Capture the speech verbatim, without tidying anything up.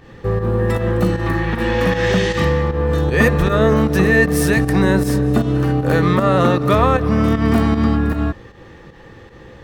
A blunted sickness in my garden.